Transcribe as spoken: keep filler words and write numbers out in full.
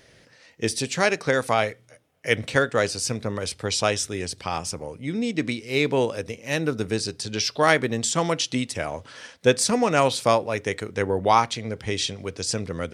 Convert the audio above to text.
is to try to clarify and characterize the symptom as precisely as possible. You need to be able at the end of the visit to describe it in so much detail that someone else felt like they could, they were watching the patient with the symptom, or